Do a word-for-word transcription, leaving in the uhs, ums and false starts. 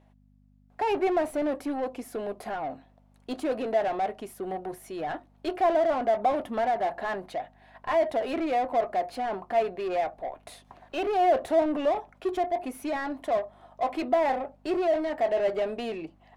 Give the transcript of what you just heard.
Ka idhi Maseno tiwuok Kisumu town, itiyo gi ndara mar Kisumu Busia, ikalo roundabout mar Aga Khan cha, aeto irieyo korka cham ka idhi airport. Irieyo Tonglo, kichopo Kisian to okibar, irieyo nyaka daraja mbili.